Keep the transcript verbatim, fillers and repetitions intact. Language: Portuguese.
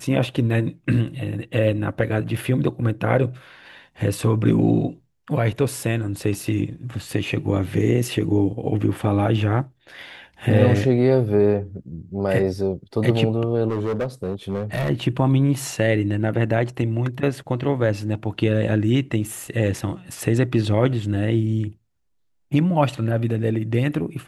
Sim, acho que né, é, é na pegada de filme, documentário, é sobre o, o Ayrton Senna. Não sei se você chegou a ver, se chegou, ouviu falar já. Não É, cheguei a ver, é, mas eh, é todo tipo, mundo elogia bastante, né? é tipo uma minissérie, né? Na verdade, tem muitas controvérsias, né? Porque ali tem, é, são seis episódios, né? E, e mostra, né, a vida dele dentro e